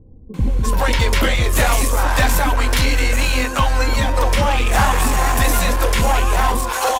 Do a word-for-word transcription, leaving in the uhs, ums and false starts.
Bringing bands out, that's how we get it in, only at the White House. This is the White House.